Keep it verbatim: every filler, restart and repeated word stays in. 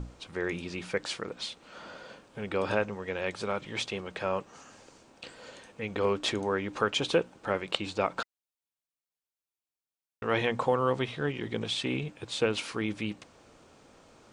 It's a very easy fix for this. I'm going to go ahead and we're going to exit out of your Steam account and go to where you purchased it, private keys dot com. In the right hand corner over here, you're going to see it says free V P N.